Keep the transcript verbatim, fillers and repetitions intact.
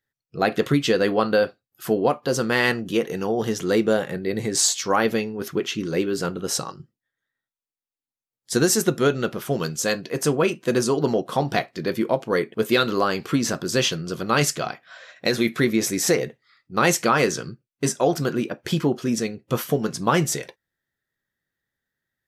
Like the preacher, they wonder, "For what does a man get in all his labor and in his striving with which he labors under the sun?" So this is the burden of performance, and it's a weight that is all the more compacted if you operate with the underlying presuppositions of a nice guy. As we've previously said, nice guyism is ultimately a people-pleasing performance mindset.